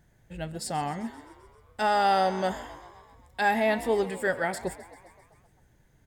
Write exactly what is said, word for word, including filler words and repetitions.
of the song. Um, a handful of different Rascal